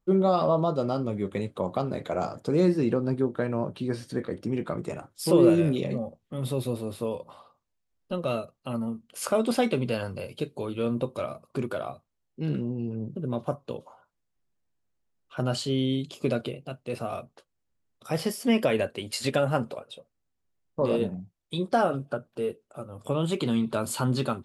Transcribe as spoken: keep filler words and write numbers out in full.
自分がはまだ何の業界に行くか分かんないから、とりあえずいろんな業界の企業説明会行ってみるかみたいな、そういう意味合い。もう、うん、そうそうそうそう。なんか、あの、スカウトサイトみたいなんで、結構いろんなとこから来るから、うんうんうん。で、まあ、パッと話聞くだけ。だってさ、会社説明会だっていちじかんはんとかでしょ。そうだね。で、インターンだって、あの、この時期のインターンさんじかん